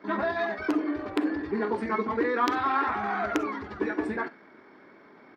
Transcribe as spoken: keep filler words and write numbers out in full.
Minha torcida do Palmeiras. Minha torcida.